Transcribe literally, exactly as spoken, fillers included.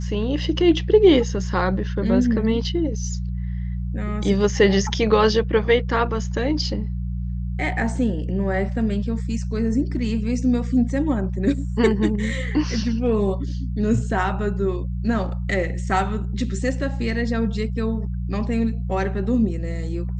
Sim, e fiquei de preguiça, sabe? Foi Uhum. basicamente isso. E Nossa, você disse que gosta de aproveitar bastante? é assim, não é também que eu fiz coisas incríveis no meu fim de semana, entendeu? Uhum. É tipo, no sábado. Não, é, sábado. Tipo, sexta-feira já é o dia que eu não tenho hora pra dormir, né? Aí eu